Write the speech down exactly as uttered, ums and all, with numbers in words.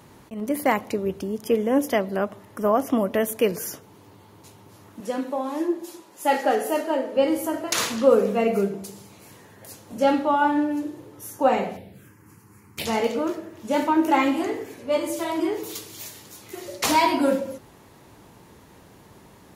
In this activity, children develop gross motor skills. Jump on circle, circle. Where is circle? Good, very good. Jump on square. Very good. Jump on triangle. Where is triangle? Very good.